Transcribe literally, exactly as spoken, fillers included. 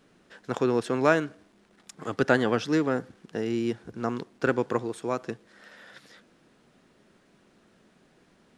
знаходилось онлайн. Питання важливе, і нам треба проголосувати